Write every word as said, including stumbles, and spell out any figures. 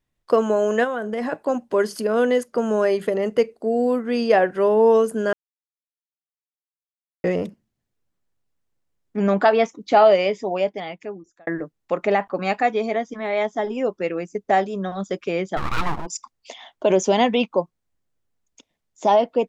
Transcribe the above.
Como una bandeja con porciones como de diferente curry, arroz, na eh, Nunca había escuchado de eso, voy a tener que buscarlo, porque la comida callejera sí me había salido, pero ese tal y no sé qué es, ahora lo busco. Pero suena rico. ¿Sabe qué